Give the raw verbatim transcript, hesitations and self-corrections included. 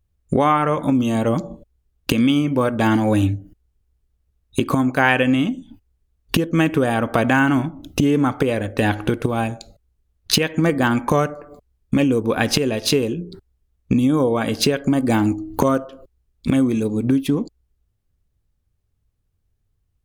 Woro omyero kimi bot dano weng. I kom kare ni, kit me twero pa dano tye ma pire tek tutwal. Cik me gang kot me lobo acel acel niyo wa i cik me gang kot me wi lobo ducu.